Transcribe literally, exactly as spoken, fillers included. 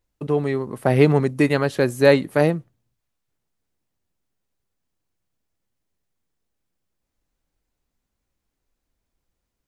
خدهم يفهمهم الدنيا ماشيه ازاي، فاهم؟